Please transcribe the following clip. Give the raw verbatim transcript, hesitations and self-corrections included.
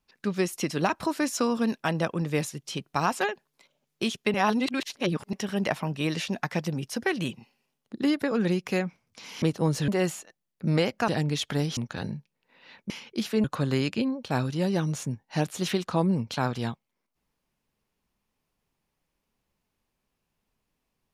Du bist Titularprofessorin an der Universität Basel. Ich bin Jugendleiterin der Evangelischen Akademie zu Berlin. Liebe Ulrike, mit uns ist mega ein Gespräch können. Ich bin Kollegin Claudia Jansen. Herzlich willkommen, Claudia.